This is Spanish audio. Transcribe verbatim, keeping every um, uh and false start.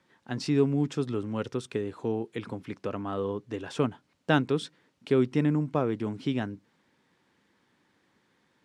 Han sido muchos los muertos que dejó el conflicto armado de la zona, tantos que hoy tienen un pabellón gigante